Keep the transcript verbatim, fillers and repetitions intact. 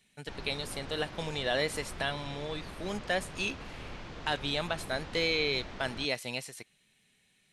bastante pequeño, siento las comunidades están muy juntas y habían bastante pandillas en ese sector.